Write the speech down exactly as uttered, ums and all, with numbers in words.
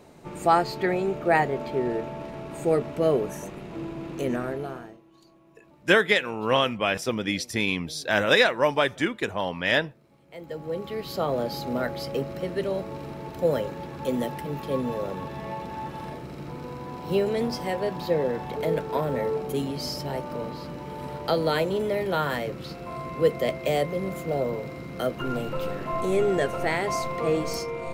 fostering gratitude for both in our lives. They're getting run by some of these teams. They got run by Duke at home, man. And the Winter Solace marks a pivotal point in the continuum. Humans have observed and honored these cycles, aligning their lives with the ebb and flow of nature. In the fast-paced